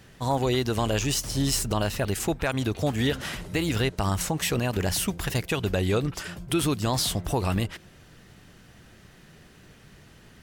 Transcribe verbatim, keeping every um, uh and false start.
Renvoyé devant la justice dans l'affaire des faux permis de conduire délivrés par un fonctionnaire de la sous-préfecture de Bayonne. Deux audiences sont programmées